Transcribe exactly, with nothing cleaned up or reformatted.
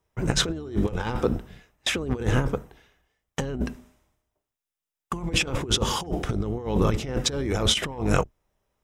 That's really what happened. That's really what happened. And Gorbachev was a hope in the world. I can't tell you how strong that was.